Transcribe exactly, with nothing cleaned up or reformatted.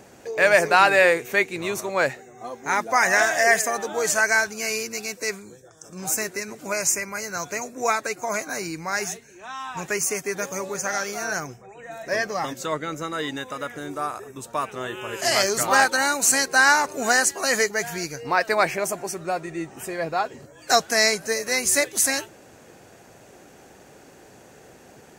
É verdade, é fake news, como é? Rapaz, é a história do boi sagradinho aí, ninguém teve, não sentei, não conhecemos ainda não. Tem um boato aí correndo aí, mas não tem certeza que vai correr o boi sagradinho não. É, Eduardo? Estamos se organizando aí, né? Tá dependendo da, dos patrões aí. Pra é, os patrões sentar, conversa pra ver como é que fica. Mas tem uma chance, a possibilidade de, de ser verdade? Não, tem, tem, tem cem por cento.